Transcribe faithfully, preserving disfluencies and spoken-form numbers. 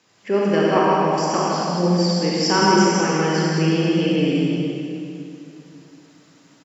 drove the bulk of stocks moves with some disappointments weighing heavily